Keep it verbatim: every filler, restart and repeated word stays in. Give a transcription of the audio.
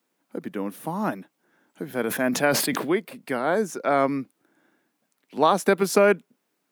Hope you're doing fine. Hope you've had a fantastic week, guys. Um, last episode,